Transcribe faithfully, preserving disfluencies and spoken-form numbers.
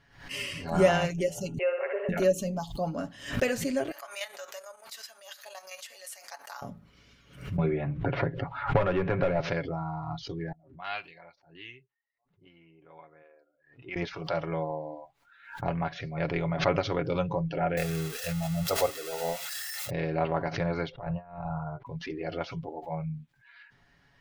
Ya, ya sé, yo en ese sentido soy más cómoda. Pero sí lo recomiendo, tengo muchos amigos que lo han hecho y les ha encantado. Muy bien, perfecto. Bueno, yo intentaré hacer la subida normal, llegar hasta allí y luego a ver y disfrutarlo al máximo. Ya te digo, me falta sobre todo encontrar el, el momento porque luego eh, las vacaciones de España conciliarlas un poco con,